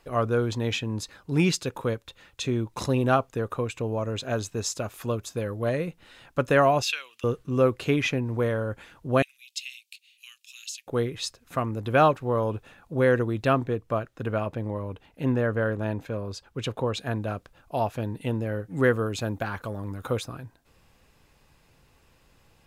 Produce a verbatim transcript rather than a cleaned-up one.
are those nations least equipped to clean up their coastal waters as this stuff floats their way. But they're also the location where, when we take our plastic waste from the developed world, where do we dump it but the developing world? In their very landfills, which of course end up often in their rivers and back along their coastline.